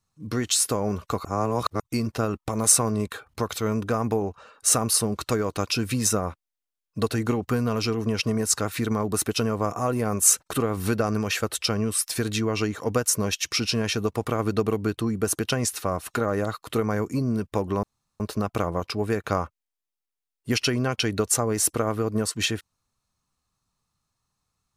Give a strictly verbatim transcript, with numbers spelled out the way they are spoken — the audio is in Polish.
Bridgestone, Koch, Intel, Panasonic, Procter and Gamble, Samsung, Toyota czy Visa. Do tej grupy należy również niemiecka firma ubezpieczeniowa Allianz, która w wydanym oświadczeniu stwierdziła, że ich obecność przyczynia się do poprawy dobrobytu i bezpieczeństwa w krajach, które mają inny pogląd na prawa człowieka. Jeszcze inaczej do całej sprawy odniosły się